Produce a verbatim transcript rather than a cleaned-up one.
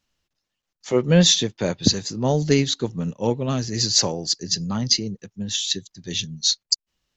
For administrative purposes, the Maldives government organized these atolls into nineteen administrative divisions.